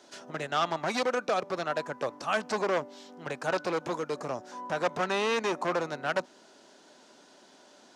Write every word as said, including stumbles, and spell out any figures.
உம்முடைய நாமம் மையப்படட்டும், அற்புதம் நடக்கட்டும். தாழ்த்துகிறோம், உம்முடைய கரத்தில் ஒப்பு கொடுக்கிறோம். தகப்பனே, நீர் கூட இருந்த நட